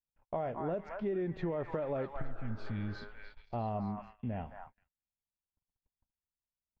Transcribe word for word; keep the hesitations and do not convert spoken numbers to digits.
All right, All right let's get into our Fretlight preferences um, now.